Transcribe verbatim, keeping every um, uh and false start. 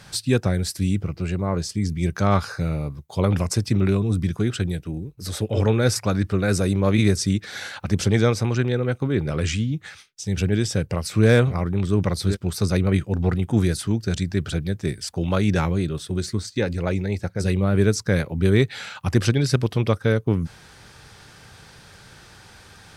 je tajemství, protože má ve svých sbírkách kolem dvacet milionů sbírkových předmětů. To jsou ohromné sklady plné zajímavých věcí a ty předměty tam samozřejmě jenom jakoby neleží. S těmi předměty se pracuje, v Národním muzeu pracuje spousta zajímavých odborníků vědců, kteří ty předměty zkoumají, dávají do souvislosti a dělají na nich také zajímavé vědecké objevy a ty předměty se potom také jako